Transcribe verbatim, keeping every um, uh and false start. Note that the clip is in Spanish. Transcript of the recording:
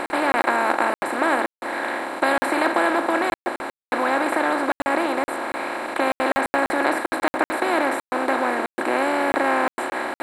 a, a, a las madres. Pero sí le podemos poner, le voy a avisar a los bailarines que las canciones que usted prefiere son de Juan Luis Guerra,